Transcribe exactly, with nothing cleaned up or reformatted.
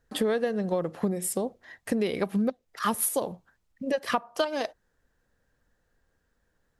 줘야 되는 거를 보냈어. 근데 얘가 분명 봤어. 근데 답장을